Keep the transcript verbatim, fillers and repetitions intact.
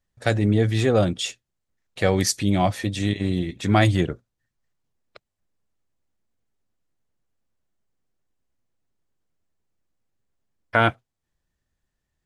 Academia Vigilante, que é o spin-off de, de My Hero. Ca-